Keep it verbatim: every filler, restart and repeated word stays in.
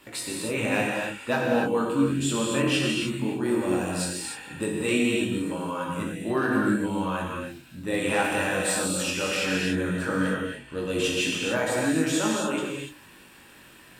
that they had, that won't work either. So eventually people realize that they need to move on. In order to move on, they have to have some structure in their current relationship with their ex. And there's some relationships